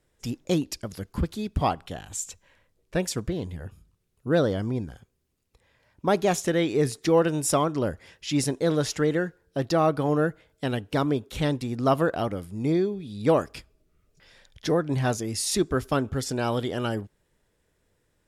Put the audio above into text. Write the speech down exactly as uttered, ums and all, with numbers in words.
eight of the Quickie Podcast. Thanks for being here. Really, I mean that. My guest today is Jordan Sondler. She's an illustrator, a dog owner, and a gummy candy lover out of New York. Jordan has a super fun personality, and I